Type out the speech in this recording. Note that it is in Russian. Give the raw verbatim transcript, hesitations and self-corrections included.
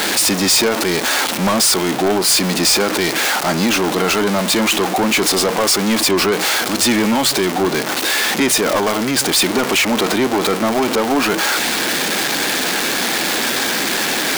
семидесятые, массовый голод семидесятые, они же угрожали нам тем, что кончатся запасы нефти уже в девяностые годы. Эти алармисты всегда почему-то требуют одного и того же.